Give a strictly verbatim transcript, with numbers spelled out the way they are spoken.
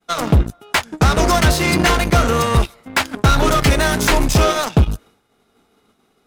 아무거나 신나는 걸로 아무렇게나 춤춰